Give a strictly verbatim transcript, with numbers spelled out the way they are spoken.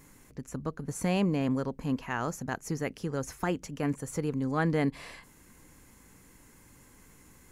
It's a book of the same name, Little Pink House, about Suzette Kilo's fight against the city of New London.